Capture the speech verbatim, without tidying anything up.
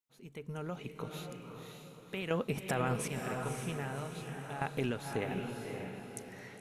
y tecnológicos, pero estaban siempre confinados al océano.